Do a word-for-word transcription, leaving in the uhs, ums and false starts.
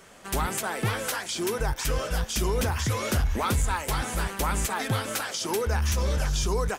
One side, one side, shoulder, shoulder, shoulder, shoulder. One side, one side, one side, one side, shoulder, shoulder, shoulder.